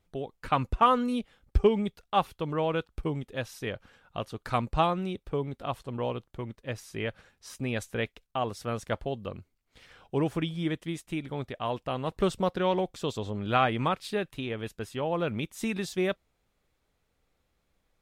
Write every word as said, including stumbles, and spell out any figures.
på kampanj punkt aftonbladet punkt se. Alltså kampanj punkt aftonbladet punkt se snedstreck allsvenska podden. Och då får du givetvis tillgång till allt annat plusmaterial också, såsom live-matcher, tv-specialer, mitt sillysvep